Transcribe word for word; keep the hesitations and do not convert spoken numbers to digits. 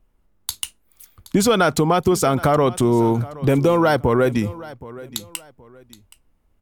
This one are tomatoes and carrot. Oh, them don't ripe already.